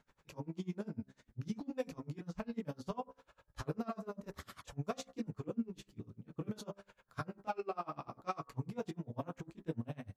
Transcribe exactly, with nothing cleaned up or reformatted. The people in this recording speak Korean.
경기는 미국 내 경기는 살리면서 다른 나라들한테 다 전가시키는 그런 식이거든요. 그러면서 강달러가 경기가 지금 워낙 좋기 때문에